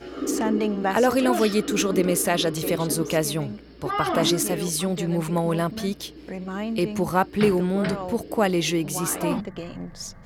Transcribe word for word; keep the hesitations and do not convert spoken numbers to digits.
Alors il envoyait toujours des messages à différentes occasions pour partager sa vision du mouvement olympique et pour rappeler au monde pourquoi les Jeux existaient.